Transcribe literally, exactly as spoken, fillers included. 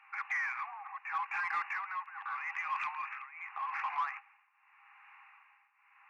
Hotel Tango two November, radio Zulu three, Alpha Mike.